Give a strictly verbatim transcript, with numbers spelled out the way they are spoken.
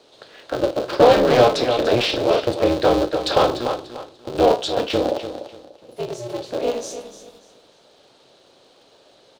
and that the primary articulation work is being done with the tongue, not the jaw.